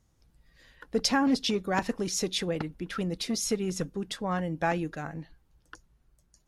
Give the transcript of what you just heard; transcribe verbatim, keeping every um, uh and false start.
The town is geographically situated between the two cities of Butuan and Bayugan.